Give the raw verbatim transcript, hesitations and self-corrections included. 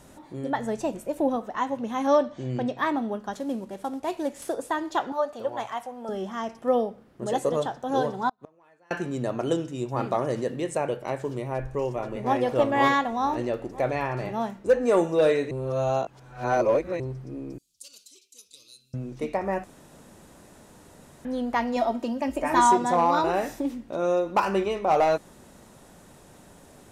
Ừ. Những bạn giới trẻ thì sẽ phù hợp với iPhone mười hai hơn. Ừ. Còn những ai mà muốn có cho mình một cái phong cách lịch sự sang trọng hơn thì đúng lúc rồi. này iPhone mười hai Pro mới là sự lựa chọn tốt hơn, đúng, đúng không? Và ngoài ra thì nhìn ở mặt lưng thì hoàn ừ. toàn có thể nhận biết ra được iPhone mười hai Pro và mười hai thường. Nhờ camera đúng không? Nhờ cụm camera này. Rất nhiều người à, lỗi cái camera nhìn càng nhiều ống kính càng xịn sò mà, đúng không? Đấy. ờ, bạn mình ấy bảo là